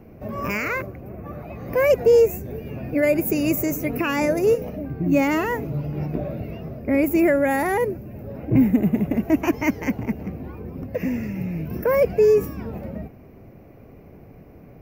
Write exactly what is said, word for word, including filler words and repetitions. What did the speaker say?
Ah, go right, these. You ready to see your sister Kylie? Yeah? You ready to see her run? Go right, these.